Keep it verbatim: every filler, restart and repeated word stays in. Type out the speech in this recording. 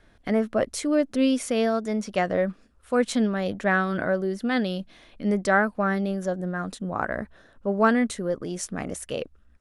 and if but two or three sailed in together, fortune might drown or lose many in the dark windings of the mountain water, but one or two at least might escape.